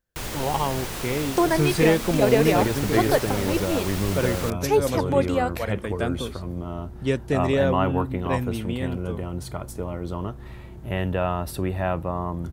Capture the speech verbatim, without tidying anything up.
ว้าวโอเคตัวนั้นนี่เดี๋ยวเดี๋ยวเดี๋ยวถ้าเกิดฟังไม่ผิดใช่แคมโบเดียYo tendría my working office from Canada down in Scottsdale, Arizona, and uh, so we have. Um,